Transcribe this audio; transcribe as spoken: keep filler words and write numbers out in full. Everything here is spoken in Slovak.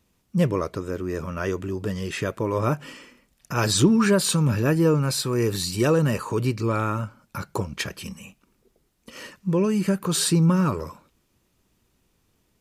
Nebola to veru jeho najobľúbenejšia poloha a s úžasom hľadel na svoje vzdialené chodidlá a končatiny. Bolo ich ako si málo.